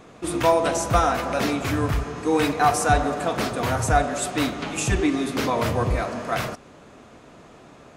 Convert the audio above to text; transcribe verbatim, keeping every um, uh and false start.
Lose the ball, that's fine. That means you're going outside your comfort zone, outside your speed. You should be losing the ball in workouts and practice.